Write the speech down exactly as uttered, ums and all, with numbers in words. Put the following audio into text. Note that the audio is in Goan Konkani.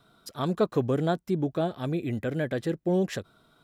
आमकां खबर नात तीं बुकां आमी इंटरनॅटाचेर पळोवंक शक